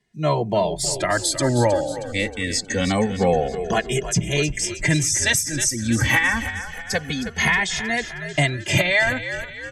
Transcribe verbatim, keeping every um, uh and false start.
Snowball starts to roll. It is gonna roll. But it takes consistency. You have to be passionate and care